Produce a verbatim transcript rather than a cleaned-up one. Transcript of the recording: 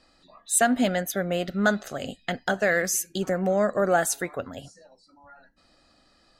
Some payments were made monthly and others either more or less frequently.